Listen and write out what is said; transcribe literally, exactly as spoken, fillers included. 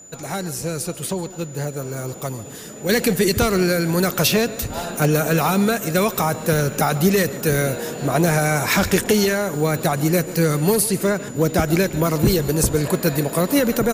الحال ستصوت ضد هذا القانون، ولكن في إطار المناقشات العامة إذا وقعت تعديلات معناها حقيقية وتعديلات منصفة وتعديلات مرضية بالنسبة للكتلة الديمقراطية بطبيعة